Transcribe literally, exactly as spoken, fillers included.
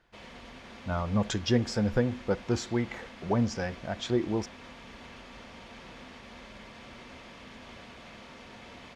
Now, not to jinx anything, but this week, Wednesday, actually, we'll